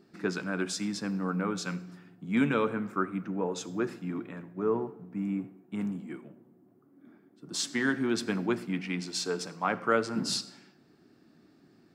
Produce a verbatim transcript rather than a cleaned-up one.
because it neither sees him nor knows him. You know him, for he dwells with you and will be in you. So the Spirit who has been with you, Jesus says, in my presence,